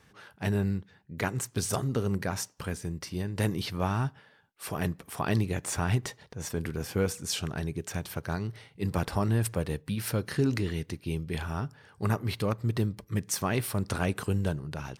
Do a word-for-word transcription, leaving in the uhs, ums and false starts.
einen ganz besonderen Gast präsentieren, denn ich war vor, ein, vor einiger Zeit, das, wenn du das hörst, ist schon einige Zeit vergangen, in Bad Honnef bei der Biefer Grillgeräte GmbH und habe mich dort mit dem mit zwei von drei Gründern unterhalten.